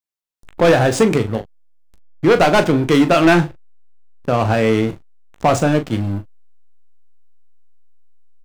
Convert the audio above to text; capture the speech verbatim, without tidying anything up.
嗰日係星期六。如果大家仲記得咧，就係、是、發生一件